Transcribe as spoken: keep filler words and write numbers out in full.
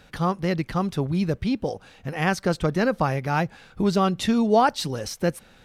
come, they had to come to We the People and ask us to identify a guy who was on two watch lists. That's